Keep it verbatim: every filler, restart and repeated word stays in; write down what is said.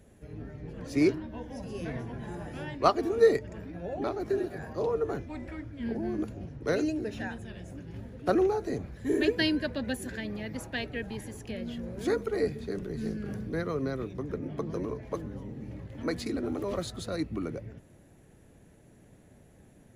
See? Bakit hindi? Bakit hindi? Oo naman. Oo naman. Willing ba siya? Tanong natin. May time ka pa ba sa kanya despite your busy schedule? Siyempre, siyempre, siyempre. Meron, meron. Pag, pag, pag, pag maiksi lang naman oras ko sa Itbulaga.